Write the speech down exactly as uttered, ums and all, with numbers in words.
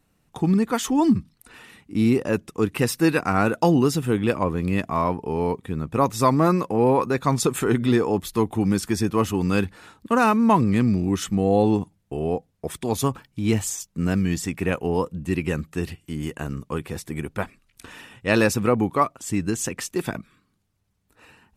kommunikasjon. I et orkester er alle selvfølgelig avhengig av å kunne prate sammen, og det kan selvfølgelig oppstå komiske situasjoner når det er mange morsmål og ofte også gjestende musikere og dirigenter i en orkestergruppe. Jeg leser fra boka side sekstifem.